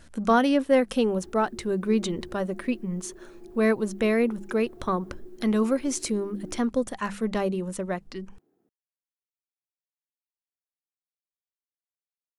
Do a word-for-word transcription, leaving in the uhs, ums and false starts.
The body of their king was brought to Agrigent by the Cretans, where it was buried with great pomp, and over his tomb a temple to Aphrodite was erected.